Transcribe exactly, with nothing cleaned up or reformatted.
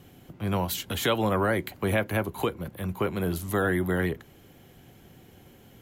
you know, a, a shovel and a rake. We have to have equipment, and equipment is very, very